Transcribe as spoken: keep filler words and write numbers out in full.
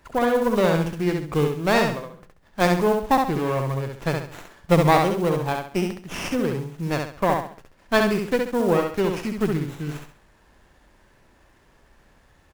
Quail will learn to be a good landlord and grow popular among his tenants. The mother will have eight shillings net profit and be fit for work till she produces